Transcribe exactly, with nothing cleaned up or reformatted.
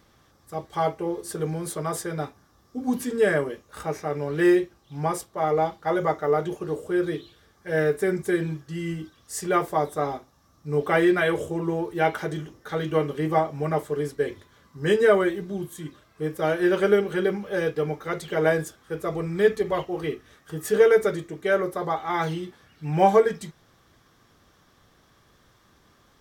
tsa Phato selemong sona sena o butse nyewe kgahlano le masepala ka lebaka la dikgwedikgwedi eh tse ntseng di silafatsa noka ena e kgolo ya Caledon River mona Fourierberg. Mme nyewe e butse ho etsa e re Democratic Alliance re tsa bonnete ba hore re tshireletsa ditokelo tsa baahi mmoho le